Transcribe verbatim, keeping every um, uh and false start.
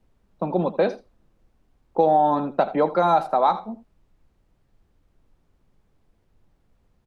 son como test, con tapioca hasta abajo.